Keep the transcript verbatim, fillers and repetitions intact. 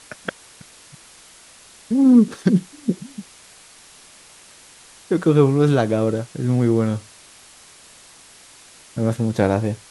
Yo creo que Bruno es la cabra. Es muy bueno. Me hace mucha gracia.